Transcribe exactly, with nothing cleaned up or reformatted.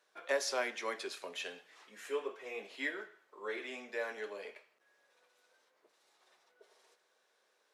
S I jointus function. You feel the pain here, radiating down your leg.